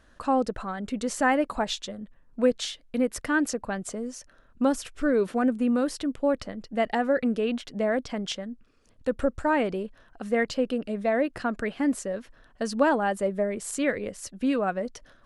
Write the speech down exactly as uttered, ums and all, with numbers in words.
called upon to decide a question which, in its consequences, must prove one of the most important that ever engaged their attention, the propriety of their taking a very comprehensive, as well as a very serious, view of it,